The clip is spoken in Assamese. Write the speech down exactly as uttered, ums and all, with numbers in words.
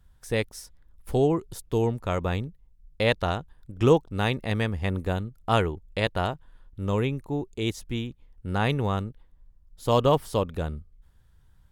এক্স ফ'ৰ ষ্টৰ্ম কাৰ্বাইন, এটা Glock nine M M handgun, আৰু এটা নৰিংকো H P nine one sawed off shotgun.